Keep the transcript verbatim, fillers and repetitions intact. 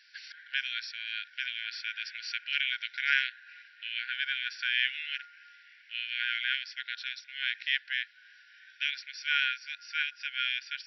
Videli se, videli se da smo se borili do kraja, ovaj, videli se i umor, ovaj, ali evo svaka čast novoj ekipi, dali smo sve, sve od sebe, sve što